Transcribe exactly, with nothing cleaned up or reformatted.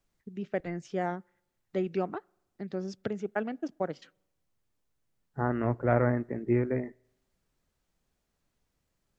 diferencia de idioma. Entonces, principalmente es por eso. Ah, no, claro, es entendible.